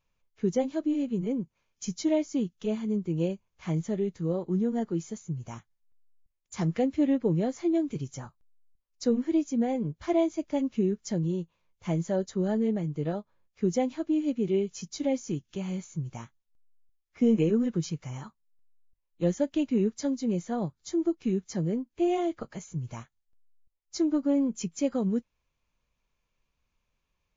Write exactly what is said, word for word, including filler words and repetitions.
교장협의회비는 지출할 수 있게 하는 등의 단서를 두어 운용하고 있었습니다. 잠깐 표를 보며 설명드리죠. 좀 흐리지만 파란색한 교육청이 단서 조항을 만들어 교장협의회비를 지출할 수 있게 하였습니다. 그 내용을 보실까요? 여섯 개 교육청 중에서 충북교육청은 떼야 할 것 같습니다. 충북은 직책 업무